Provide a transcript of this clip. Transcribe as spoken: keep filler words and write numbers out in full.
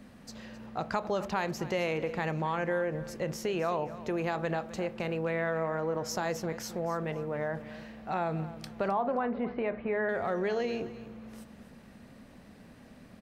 a couple of times a day to kind of monitor and, and see, oh, do we have an uptick anywhere or a little seismic swarm anywhere? Um, but all the ones you see up here are really